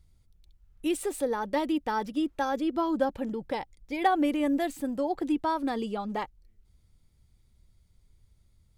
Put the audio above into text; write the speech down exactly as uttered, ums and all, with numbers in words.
इस सलादै दी ताजगी ताजी ब्हाऊ दा फंडूका ऐ, जेह्ड़ा मेरे अंदर संदोख दी भावना लेई औंदा ऐ।